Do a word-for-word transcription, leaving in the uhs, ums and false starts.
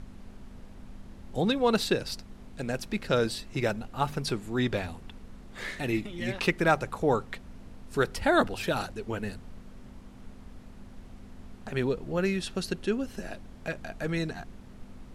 Only one assist, and that's because he got an offensive rebound, and he, yeah. he kicked it out the cork for a terrible shot that went in. I mean, what, what are you supposed to do with that? I, I mean,